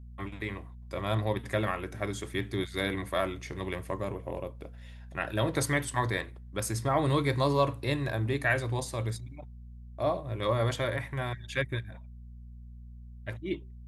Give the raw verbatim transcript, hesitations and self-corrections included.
عاملينه تمام. هو بيتكلم عن الاتحاد السوفيتي وازاي المفاعل تشيرنوبل انفجر والحوارات ده. انا لو انت سمعته اسمعه تاني، بس اسمعه من وجهة نظر ان امريكا عايزه توصل رساله. اه اللي هو يا باشا احنا شايف. اكيد.